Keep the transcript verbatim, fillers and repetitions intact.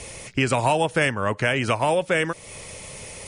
He is a Hall of Famer, okay? He's a Hall of Famer.